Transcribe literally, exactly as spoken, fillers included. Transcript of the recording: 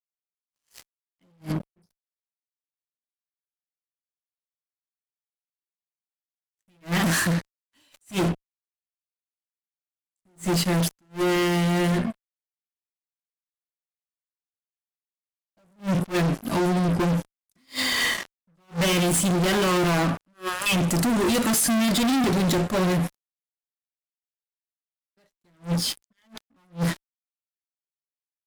Mh. Sì, sì, certo. E ovunque, ovunque. Va bene, Silvia, allora, niente, tu, io prossimo viaggio mio tu in Giappone. Divertiamoci. Eh?